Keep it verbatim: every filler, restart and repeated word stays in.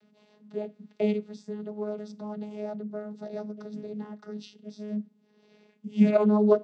eighty percent of the world is going to hell to burn forever because they're not Christians. You don't know what